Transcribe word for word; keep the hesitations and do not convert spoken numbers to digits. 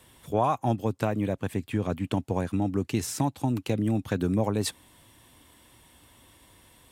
trois. En Bretagne, la préfecture a dû temporairement bloquer cent trente camions près de Morlaix.